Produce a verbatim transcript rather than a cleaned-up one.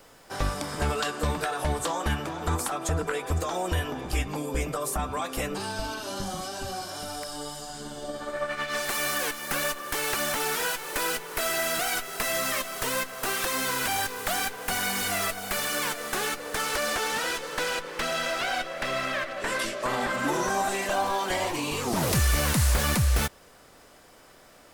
Never let go, gotta hold on and not stop till the break of dawn and keep moving, don't stop rocking.